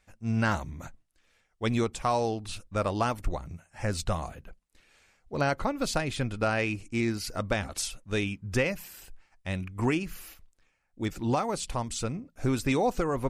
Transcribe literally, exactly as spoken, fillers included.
numb when you're told that a loved one has died? Well, our conversation today is about the death and grief with Lois Thompson, who is the author of a